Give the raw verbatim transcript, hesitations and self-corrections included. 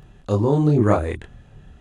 A lonely ride.